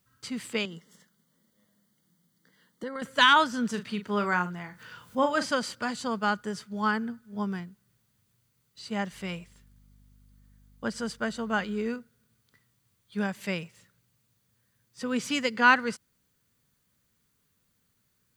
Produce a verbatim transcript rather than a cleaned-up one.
to faith. There were thousands of people around there. What was so special about this one woman? She had faith. What's so special about you? You have faith. So we see that God